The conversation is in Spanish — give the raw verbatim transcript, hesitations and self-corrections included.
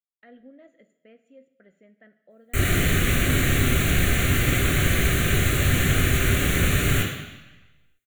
Algunas especies presentan órganos